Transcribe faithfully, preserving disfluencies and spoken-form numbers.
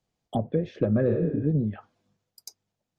Empêche la maladie de venir.